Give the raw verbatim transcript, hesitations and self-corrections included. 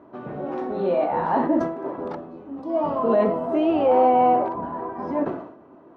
Yeah. Yeah. Let's see it.